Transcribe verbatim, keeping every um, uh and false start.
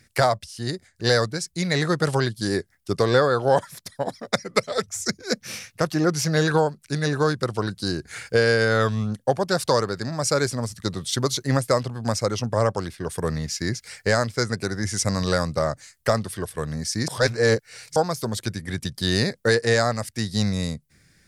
κάποιοι λέοντες είναι λίγο υπερβολικοί. Και το λέω εγώ αυτό, εντάξει. Κάποιοι λέοντες είναι λίγο, είναι λίγο υπερβολικοί. Ε, οπότε αυτό, ρε παιδί μου, μας αρέσει να είμαστε το κέντρο του σύμπαντος. Είμαστε άνθρωποι που μας αρέσουν πάρα πολύ φιλοφρονήσεις. Εάν θες να κερδίσεις έναν λέοντα, κάνε του φιλοφρονήσεις. Ε, ε, Φόμαστε όμως και την κριτική, ε, εάν αυτή γίνει